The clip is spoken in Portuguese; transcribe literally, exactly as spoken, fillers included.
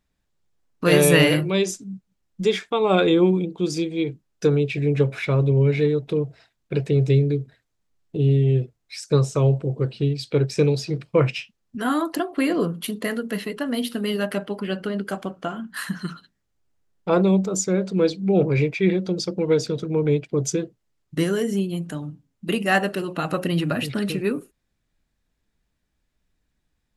Pois É, é. mas deixa eu falar, eu inclusive também tive um dia puxado hoje, aí eu tô pretendendo ir descansar um pouco aqui. Espero que você não se importe. Não, tranquilo, te entendo perfeitamente também. Daqui a pouco já tô indo capotar. Ah, não, tá certo, mas bom, a gente retoma essa conversa em outro momento, pode ser? Belezinha, então. Obrigada pelo papo, aprendi bastante, Fechou. viu?